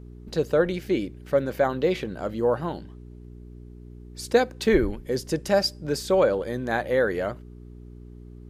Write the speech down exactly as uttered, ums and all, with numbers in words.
to thirty feet from the foundation of your home. Step two is to test the soil in that area.